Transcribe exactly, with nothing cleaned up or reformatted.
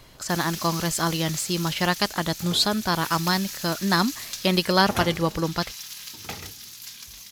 Pelaksanaan Kongres Aliansi Masyarakat Adat Nusantara Aman ke enam yang digelar pada dua puluh empat